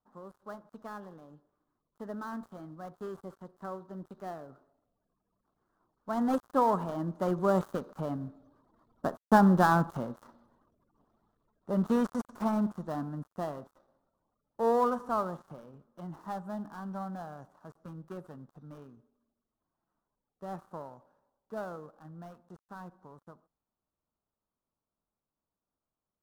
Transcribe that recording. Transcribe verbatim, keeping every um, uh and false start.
disciples went to Galilee, to the mountain where Jesus had told them to go. When they saw him, they worshipped him, but some doubted. Then Jesus came to them and said, "All authority in heaven and on earth has been given to me. Therefore, go and make disciples of